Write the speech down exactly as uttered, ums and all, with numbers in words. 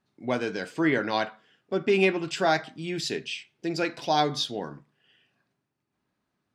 whether they're free or not, but being able to track usage, things like CloudSwarm.